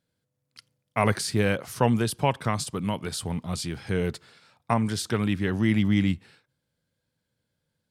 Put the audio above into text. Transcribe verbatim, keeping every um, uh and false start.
Alex here from this podcast, but not this one, as you've heard. I'm just going to leave you a really, really